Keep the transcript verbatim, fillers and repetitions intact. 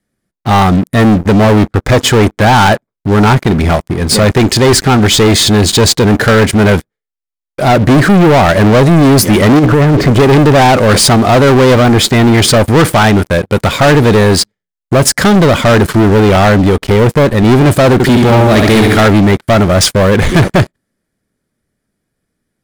Um, and the more we perpetuate that, we're not going to be healthy. And so I think today's conversation is just an encouragement of uh, be who you are. And whether you use yeah. the Enneagram to get into that or some other way of understanding yourself, we're fine with it. But the heart of it is, let's come to the heart of who we really are and be okay with it. And even if other people like Dana Carvey make fun of us for it,